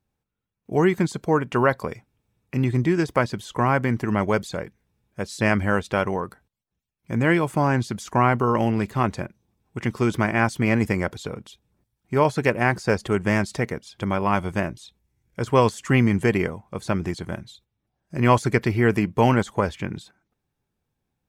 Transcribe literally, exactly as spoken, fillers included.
Or you can support it directly, and you can do this by subscribing through my website at sam harris dot org. And there you'll find subscriber-only content, which includes my Ask Me Anything episodes. You also get access to advance tickets to my live events, as well as streaming video of some of these events. And you also get to hear the bonus questions